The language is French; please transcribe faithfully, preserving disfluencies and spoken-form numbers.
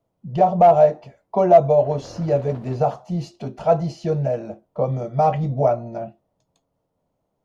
Garbarek collabore aussi avec des artistes traditionnels comme Marie Boine.